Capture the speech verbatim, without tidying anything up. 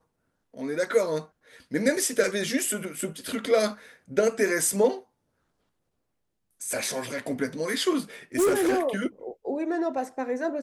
On est d'accord, hein? Mais même si tu avais juste ce, ce petit truc-là d'intéressement, ça changerait complètement les choses. Et Oui, ça mais ferait non. que... Oui, mais non, parce que par exemple,